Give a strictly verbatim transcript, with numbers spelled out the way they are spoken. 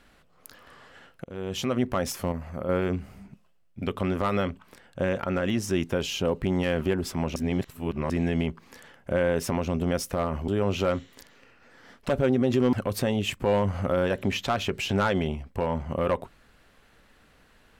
Szanowni Państwo, dokonywane analizy i też opinie wielu samorządów, między innymi samorządu miasta, mówią, że to pewnie będziemy ocenić po jakimś czasie, przynajmniej po roku.